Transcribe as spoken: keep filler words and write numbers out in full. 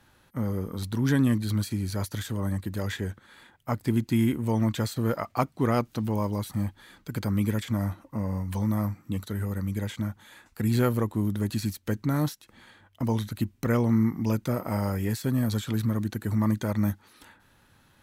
združenie, kde sme si zastrešovali nejaké ďalšie aktivity voľnočasové a akurát to bola vlastne taká tá migračná vlna, niektorí hovoria migračná kríza v roku dvetisícpätnásť a bol to taký prelom leta a jesene a začali sme robiť také humanitárne